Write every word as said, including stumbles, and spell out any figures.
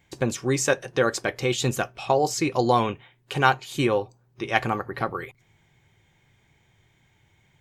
participants reset their expectations that policy alone cannot heal the economic recovery.